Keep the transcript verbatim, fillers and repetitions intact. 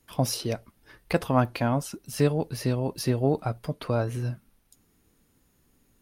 Francia, quatre-vingt-quinze, zéro zéro zéro à Pontoise